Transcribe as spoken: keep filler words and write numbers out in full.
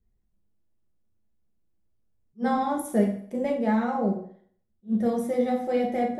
Nossa, que legal! Então você já foi até